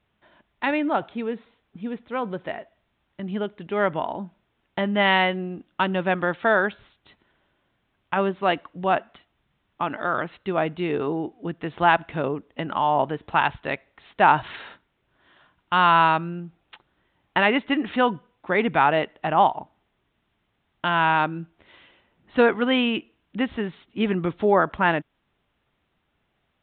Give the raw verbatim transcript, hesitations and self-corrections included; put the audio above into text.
I mean, look, he was he was thrilled with it, and he looked adorable. And then on November first, I was like, what on earth do I do with this lab coat and all this plastic stuff? Um, and I just didn't feel great about it at all. Um, so it really, this is even before Planet